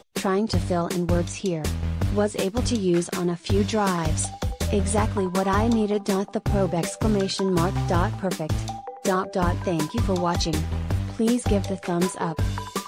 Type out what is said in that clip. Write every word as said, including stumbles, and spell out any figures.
Trying to fill in words here. Was able to use on a few drives. Exactly what I needed. The probe exclamation mark. Perfect. Dot dot. Thank you for watching. Please give the thumbs up.